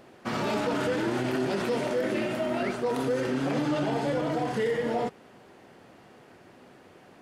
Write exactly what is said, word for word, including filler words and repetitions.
Let's go, let's go, let's go.